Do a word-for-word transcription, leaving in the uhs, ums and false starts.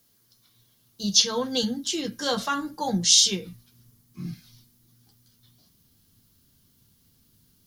以求凝聚各方共识